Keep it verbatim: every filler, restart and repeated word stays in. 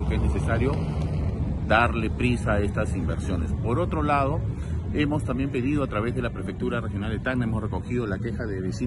que es necesario darle prisa a estas inversiones. Por otro lado, hemos también pedido a través de la Prefectura Regional de Tacna, hemos recogido la queja de vecinos